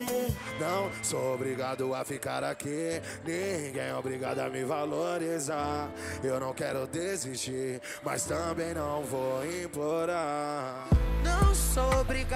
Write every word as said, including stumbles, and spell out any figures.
Não sou obrigado a ficar aqui, ninguém é obrigado a me valorizar. Eu não quero desistir, mas também não vou implorar. Não sou obrigado